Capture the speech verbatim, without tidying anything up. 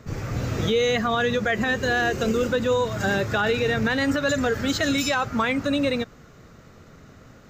ये हमारे जो बैठे हैं तंदूर पे जो कारीगर हैं, मैंने इनसे पहले परमिशन ली कि आप माइंड तो नहीं करेंगे।